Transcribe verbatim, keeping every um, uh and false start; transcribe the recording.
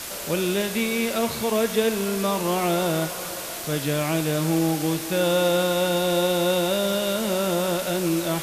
والذي أخرج المرعى فجعله غثاء